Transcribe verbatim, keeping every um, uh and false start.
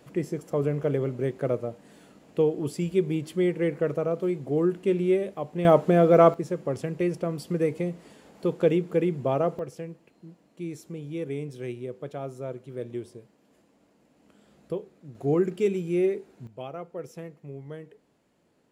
Fifty six thousand का level break करा था, तो उसी के बीच में ये ट्रेड करता रहा। तो ये गोल्ड के लिए अपने आप में अगर आप इसे परसेंटेज टर्म्स में देखें तो करीब करीब बारह परसेंट की इसमें ये रेंज रही है पचास हज़ार की वैल्यू से। तो गोल्ड के लिए बारह परसेंट मूवमेंट